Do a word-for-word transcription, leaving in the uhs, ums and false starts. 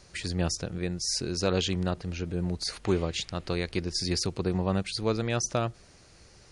z miastem, więc zależy im na tym, żeby móc wpływać na to, jakie decyzje są podejmowane przez władze miasta.